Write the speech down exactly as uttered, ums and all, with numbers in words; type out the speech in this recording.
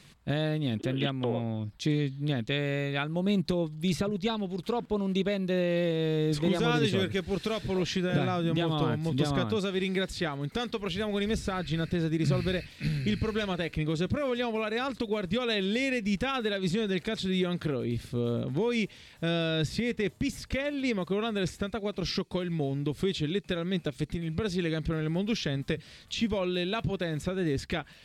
Eh, niente, andiamo. Ci, niente, al momento vi salutiamo. Purtroppo non dipende. Scusateci perché purtroppo l'uscita dell'audio è molto, avanti, molto scattosa. Avanti. Vi ringraziamo. Intanto procediamo con i messaggi in attesa di risolvere il problema tecnico. Se proprio vogliamo volare alto, Guardiola è l'eredità della visione del calcio di Johan Cruyff. Voi eh, siete Pischelli, ma quell'Olanda del settantaquattro scioccò il mondo, fece letteralmente a fettini il Brasile campione del mondo uscente. Ci volle la potenza tedesca